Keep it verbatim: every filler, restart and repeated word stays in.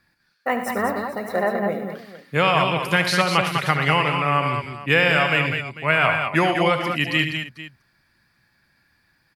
Thanks, Matt. Thanks for having me. Yeah, look, thanks so much for coming on. And um, yeah, I mean, wow, your work that you did